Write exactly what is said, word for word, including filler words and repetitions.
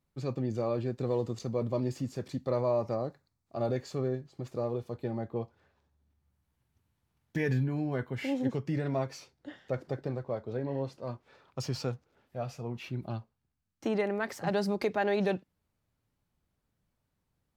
se na to víc záleží, trvalo to třeba dva měsíce příprava a tak. A na Dexovi jsme strávili fakt jenom jako pět dnů, jako, jako týden max. Tak, tak ten taková jako zajímavost a asi se, já se loučím a... Týden max a dozvuky panují do...